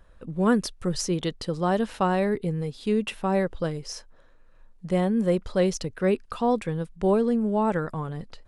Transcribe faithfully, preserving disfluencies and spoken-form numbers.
once proceeded to light a fire in the huge fireplace. Then they placed a great cauldron of boiling water on it.